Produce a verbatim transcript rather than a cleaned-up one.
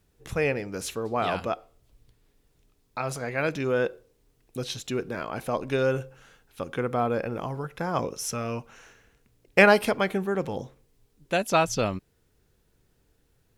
planning this for a while, yeah. but I was like, I gotta do it. Let's just do it now. I felt good. I felt good about it, and it all worked out. So, and I kept my convertible. That's awesome.